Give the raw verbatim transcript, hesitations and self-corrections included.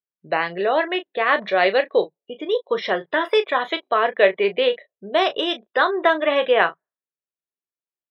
बैंगलोर में cab driver को इतनी कुशलता से ट्रैफिक पार करते देख मैं एकदम दंग रह गया।